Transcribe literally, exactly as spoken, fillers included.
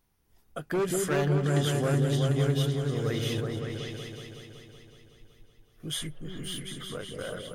A good friend is one who is in relation, who speaks like that.